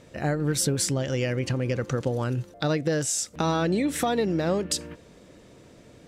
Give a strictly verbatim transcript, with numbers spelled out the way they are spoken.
ever so slightly every time I get a purple one. I like this. Uh, new fun and mount